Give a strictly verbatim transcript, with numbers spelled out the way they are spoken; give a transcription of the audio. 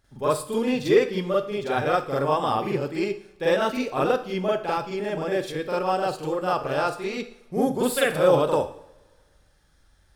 વસ્તુની જે કિંમતની જાહેરાત કરવામાં આવી હતી તેનાથી અલગ કિંમત ટાંકીને મને છેતરવાના સ્ટોરના પ્રયાસથી હું ગુસ્સે થયો હતો.